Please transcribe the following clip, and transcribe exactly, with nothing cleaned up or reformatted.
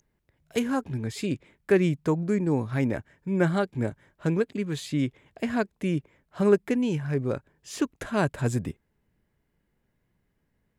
ꯑꯩꯍꯥꯛꯅ ꯉꯁꯤ ꯀꯔꯤ ꯇꯧꯗꯣꯏꯅꯣ ꯍꯥꯏꯅ ꯅꯍꯥꯛꯅ ꯍꯪꯂꯛꯂꯤꯕꯁꯤ ꯑꯩꯍꯥꯛꯇꯤ ꯍꯪꯂꯛꯀꯅꯤ ꯍꯥꯏꯕ ꯁꯨꯛꯊꯥ-ꯊꯥꯖꯗꯦ ꯫